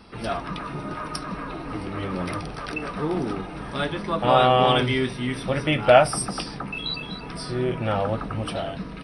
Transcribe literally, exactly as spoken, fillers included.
No. He's immune one. Ooh. Well, I just love how um, one of you is useful. Would it be best to... No, we'll, we'll try it.